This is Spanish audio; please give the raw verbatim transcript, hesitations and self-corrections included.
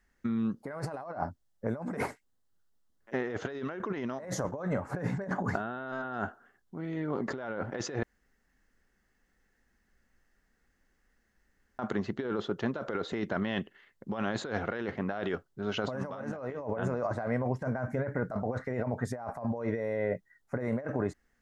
Mm, Que no me sale ahora. El nombre. eh, Freddie Mercury, ¿no? Eso, coño, Freddie Mercury. Ah, we will- claro, ese es a principios de los ochenta, pero sí, también. Bueno, eso es re legendario. Eso ya Por son eso, por eso bandas lo que digo, por eso lo están. digo. O sea, a mí me gustan canciones, pero tampoco es que digamos que sea fanboy de Freddie Mercury.